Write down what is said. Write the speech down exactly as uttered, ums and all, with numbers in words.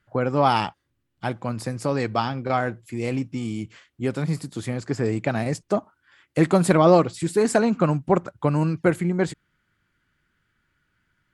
acuerdo a, al consenso de Vanguard, Fidelity y, y otras instituciones que se dedican a esto, el conservador, si ustedes salen con un, porta, con un perfil inversionista